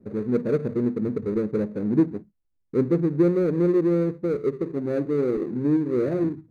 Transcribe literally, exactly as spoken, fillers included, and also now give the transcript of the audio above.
las relaciones de pareja, técnicamente podrían ser hasta en grupo. Entonces yo no, no le veo esto, esto como algo muy real,